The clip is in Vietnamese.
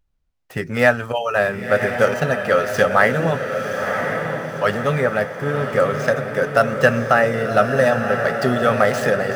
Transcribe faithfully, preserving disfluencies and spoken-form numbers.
Thì nghe vô là và tưởng tượng sẽ là, kiểu, sửa máy, đúng không? Có những công nghiệp là cứ, kiểu, sẽ, kiểu, tay chân tay lấm lem rồi phải chui vô máy sửa này